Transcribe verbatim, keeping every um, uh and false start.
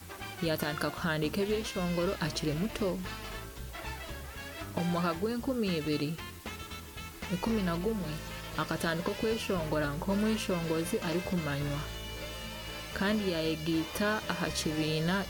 yatandika kuhandiika ebyesongolo akiri muto. Omu mwaka gw'enkumi ibiri ekumi na gumwe akatandika okweshongora nk'omweshongozi arikumanywa kandi yayegiita aha kibiina